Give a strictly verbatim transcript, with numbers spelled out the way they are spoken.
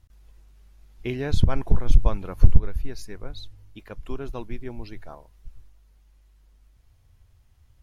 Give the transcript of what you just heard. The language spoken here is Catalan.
Elles van correspondre a fotografies seves i captures del vídeo musical.